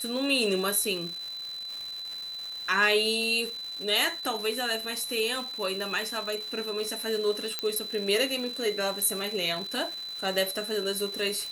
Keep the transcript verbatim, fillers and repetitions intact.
no mínimo, assim. Aí, né, talvez ela leve mais tempo, ainda mais que ela vai provavelmente estar fazendo outras coisas. A primeira gameplay dela vai ser mais lenta, ela deve estar fazendo as outras